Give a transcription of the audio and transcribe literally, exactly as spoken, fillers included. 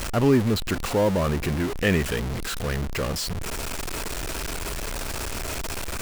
I believe Mister Clawbonny can do anything, exclaimed Johnson.